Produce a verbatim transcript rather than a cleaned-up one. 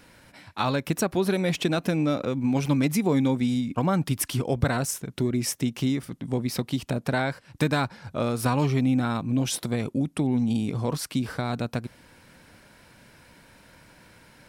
Ale keď sa pozrieme ešte na ten možno medzivojnový romantický obraz turistiky vo Vysokých Tatrách, teda e, založený na množstve útulní, horských chát a tak.